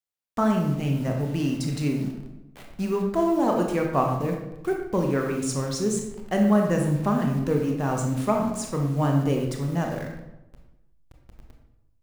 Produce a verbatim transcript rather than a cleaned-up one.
fine thing that will be to do. You will fall out with your father, cripple your resources, and one doesn't find thirty thousand francs from one day to another.